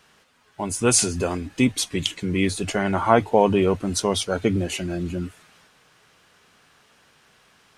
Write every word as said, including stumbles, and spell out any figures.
Once this is done, DeepSpeech can be used to train a high-quality open-source recognition engine.